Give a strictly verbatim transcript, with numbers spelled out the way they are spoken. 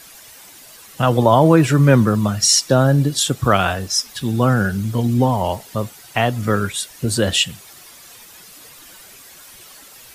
I will always remember my stunned surprise to learn the law of adverse possession.